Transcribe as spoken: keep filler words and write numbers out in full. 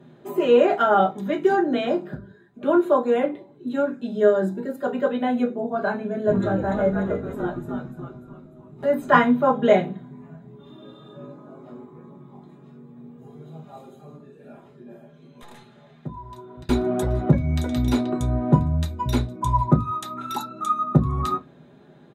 Say uh, with your neck, don't forget your ears because कभी कभी ना ये बहुत uneven लग जाता है मेकअप के साथ. So it's time for blend.